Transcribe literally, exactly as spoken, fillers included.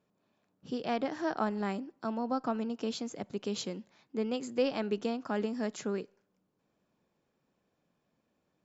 He added her on Line, a mobile communications application, the next day and began calling her through it.